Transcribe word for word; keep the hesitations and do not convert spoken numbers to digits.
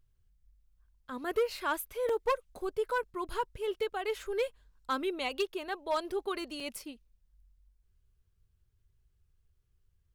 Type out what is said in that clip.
আমাদের স্বাস্থ্যের ওপর ক্ষতিকর প্রভাব ফেলতে পারে শুনে আমি ম্যাগি কেনা বন্ধ করে দিয়েছি।